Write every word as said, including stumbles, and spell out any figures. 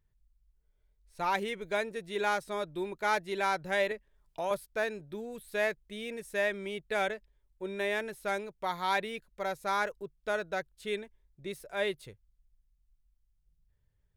साहिबगञ्ज जिलासँ दुमका जिला धरि औसतन दू सए तीन सए मीटर उन्नयन सङ्ग पहाड़ीक प्रसार उत्तर दच्छिन दिस अछि।